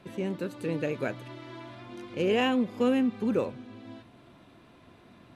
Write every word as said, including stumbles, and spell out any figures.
mil novecientos treinta y cuatro. Era un joven puro.